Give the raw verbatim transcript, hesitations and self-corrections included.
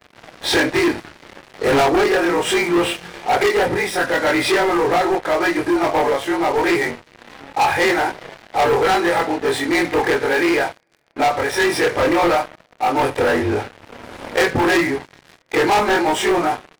Sentir en la huella de los siglos aquellas brisas que acariciaban los largos cabellos de una población aborigen, ajena a los grandes acontecimientos que traería la presencia española a nuestra isla. Es por ello que más me emociona